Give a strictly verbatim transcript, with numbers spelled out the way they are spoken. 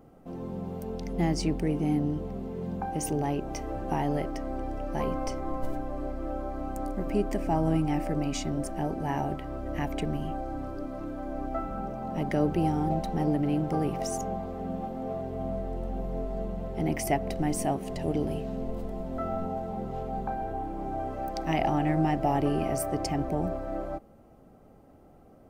And as you breathe in this light, violet light, repeat the following affirmations out loud after me. I go beyond my limiting beliefs and accept myself totally. I honor my body as the temple